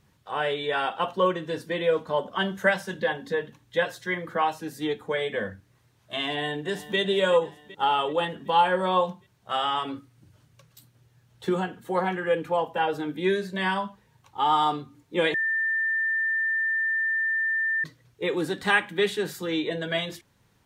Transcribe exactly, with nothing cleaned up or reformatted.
I uh, uploaded this video called Unprecedented, Jetstream Crosses the Equator. And this video uh, went viral, um, four hundred twelve thousand views now. Um, you know, it, it was attacked viciously in the mainstream.